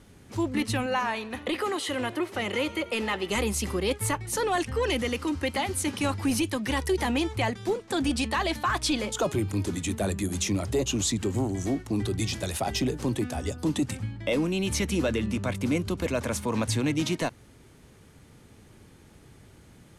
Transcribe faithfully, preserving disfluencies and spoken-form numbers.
Pubblici online, riconoscere una truffa in rete e navigare in sicurezza sono alcune delle competenze che ho acquisito gratuitamente al Punto Digitale Facile. Scopri il punto digitale più vicino a te sul sito w w w punto digitalefacile punto italia punto it. È un'iniziativa del Dipartimento per la Trasformazione Digitale.